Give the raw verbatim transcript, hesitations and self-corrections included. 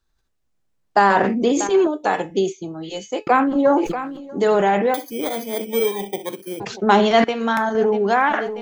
Tardísimo, tardísimo. Y ese cambio de horario así debe ser brusco, porque imagínate madrugar